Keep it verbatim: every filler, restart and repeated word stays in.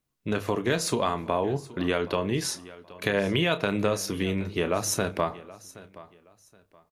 Ne forgesu ambaŭ, li aldonis, ke mi atendas vin je la sepa.